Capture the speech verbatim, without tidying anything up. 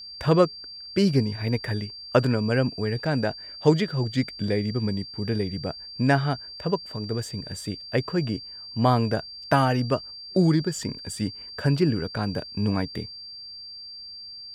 ꯊꯕꯛ ꯄꯤꯒꯅꯤ ꯍꯥꯏꯅ ꯈꯜꯂꯤ ꯑꯗꯨꯅ ꯃꯔꯝ ꯑꯣꯏꯔꯀꯥꯟꯗ ꯍꯧꯖꯤꯛ ꯍꯧꯖꯤꯛ ꯂꯩꯔꯤꯕ ꯃꯅꯤꯄꯨꯔꯗ ꯂꯩꯔꯤꯕ ꯅꯍꯥ ꯊꯕꯛ ꯐꯪꯗꯕꯁꯤꯡ ꯑꯁꯤ ꯑꯩꯈꯣꯏꯒꯤ ꯃꯥꯡꯗ ꯇꯥꯔꯤꯕ ꯎꯔꯤꯕꯁꯤꯡ ꯑꯁꯤ ꯈꯟꯖꯤꯜꯂꯨꯔꯀꯥꯟꯗ ꯅꯨꯡꯉꯥꯏꯇꯦ꯫